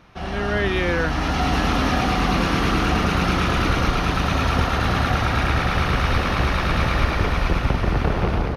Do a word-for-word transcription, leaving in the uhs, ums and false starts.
New radiator.